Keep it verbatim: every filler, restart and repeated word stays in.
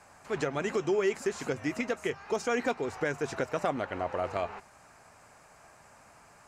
Germany को दो एक से शिकस्त दी थी, जबकि कोस्टा रिका को स्पेन से शिकस्त का सामना करना पड़ा था।